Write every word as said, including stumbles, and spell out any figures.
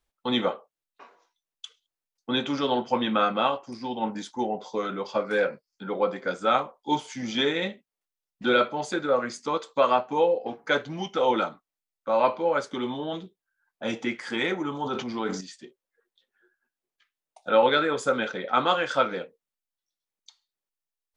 On y va. On est toujours dans le premier Mahamar, toujours dans le discours entre le Chaver et le roi des Khazars, au sujet de la pensée de Aristote par rapport au Kadmut Haolam, par rapport à est-ce que le monde a été créé ou le monde a toujours existé. Alors regardez au Sameché, Amar et Chaver.